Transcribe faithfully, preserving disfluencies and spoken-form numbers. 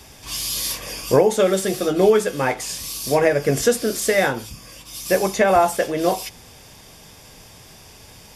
We're also listening for the noise it makes. We want to have a consistent sound. That will tell us that we're not